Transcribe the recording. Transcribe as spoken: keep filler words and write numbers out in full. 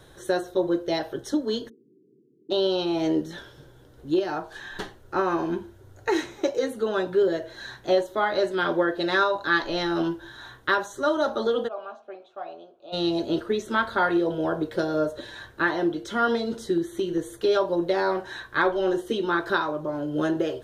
successful with that for two weeks. And yeah, um, it's going good. As far as my working out, I am, I've slowed up a little bit on my strength training and increased my cardio more because I am determined to see the scale go down. I want to see my collarbone one day.